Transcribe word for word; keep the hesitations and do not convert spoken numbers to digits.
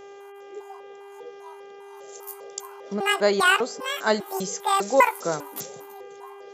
Многоярусная альпийская горка.